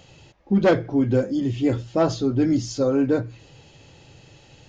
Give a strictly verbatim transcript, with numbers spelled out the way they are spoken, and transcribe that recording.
Coude à coude, ils firent face au demi-solde.